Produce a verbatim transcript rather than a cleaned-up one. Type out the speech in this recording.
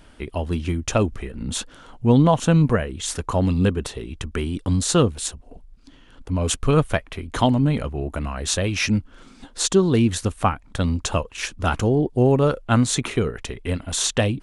of the utopians will not embrace the common liberty to be unserviceable. The most perfect economy of organisation still leaves the fact untouched that all order and security in a state